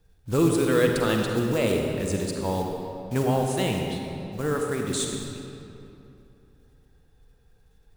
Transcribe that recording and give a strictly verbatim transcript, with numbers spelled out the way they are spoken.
Those that are at times away, as it is called, know all things, but are afraid to speak.